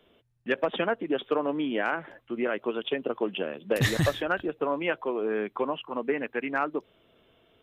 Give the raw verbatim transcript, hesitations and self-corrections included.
Gli appassionati di astronomia, tu dirai cosa c'entra col jazz? Beh, gli appassionati di astronomia co- eh, conoscono bene per Rinaldo